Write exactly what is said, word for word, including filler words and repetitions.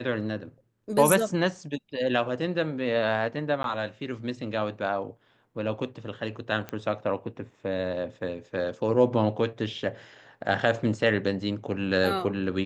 تدعو للندم. هو بس بالظبط. الناس بت... لو هتندم ب- هتندم على الفير اوف ميسنج اوت بقى و... ولو كنت في الخليج كنت اعمل فلوس اكتر، او كنت في في في, في اوروبا ما كنتش اخاف من سعر البنزين كل اه كل